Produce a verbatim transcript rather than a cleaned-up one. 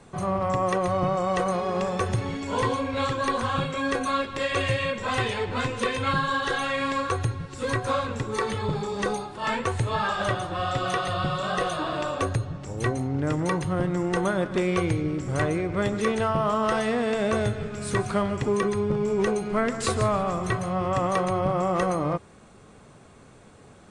ओम नमो हनुमते भयभञ्जनाय सुखं कुरु फट् स्वाहा। ओम नमो हनुमते भयभञ्जनाय सुखं कुरु फट् स्वाहा।